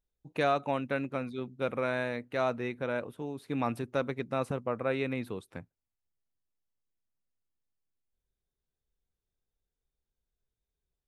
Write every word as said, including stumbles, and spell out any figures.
वो क्या content consume कर रहा है, क्या देख रहा है, उसको उसकी मानसिकता पे कितना असर पड़ रहा है, ये नहीं सोचते।